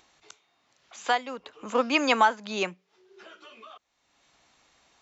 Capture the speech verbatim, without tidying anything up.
салют вруби мне мозги